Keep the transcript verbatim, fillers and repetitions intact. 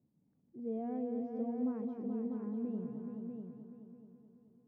There is so much in farming.